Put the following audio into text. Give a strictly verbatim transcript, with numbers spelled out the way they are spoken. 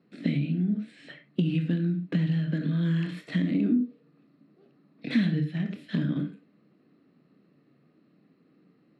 things even better than last time. How does that sound?